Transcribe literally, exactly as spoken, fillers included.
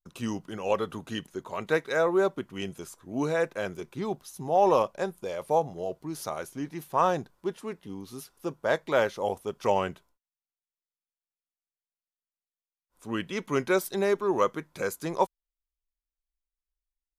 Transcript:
cube in order to keep the contact area between the screw head and the cube smaller and therefore more precisely defined, which reduces the backlash of the joint. three D printers enable rapid testing of